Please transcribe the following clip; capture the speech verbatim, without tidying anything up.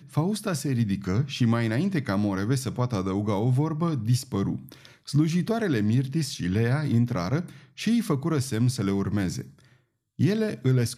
Fausta se ridică și mai înainte ca Moreve să poată adăuga o vorbă, dispăru. Slujitoarele Mirtis și Lea intrară și îi făcură semn să le urmeze. Ele îl